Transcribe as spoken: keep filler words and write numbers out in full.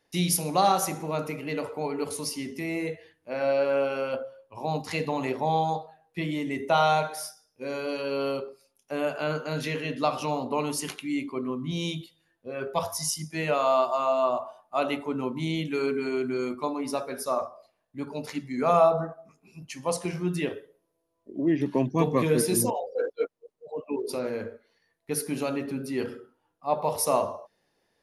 S'ils sont là, c'est pour intégrer leur, leur société, euh, rentrer dans les rangs, payer les taxes, euh, euh, ingérer de l'argent dans le circuit économique, euh, participer à, à, à l'économie, le, le, le, comment ils appellent ça, le contribuable. Tu vois ce que je veux dire? Oui, je comprends. Donc, euh, c'est ça, en fait. Qu'est-ce que j'allais te dire? À part ça,